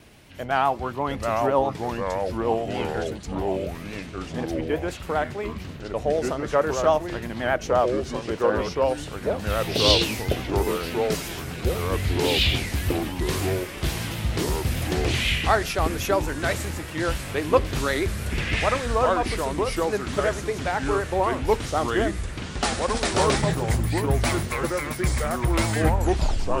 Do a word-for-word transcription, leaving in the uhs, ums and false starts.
And now we're going and to now drill, we're going to drill meters into drill meters. And if we did this correctly, the holes on the gutter shelf are going to match up with the gutter shelves are going to match up with the gutter shelf. All right, Sean, the shelves are nice and secure. They look great. Why don't we load them up with some books and then put everything back where it belongs? They look great. Why don't we load them up with some books and put everything back where it belongs?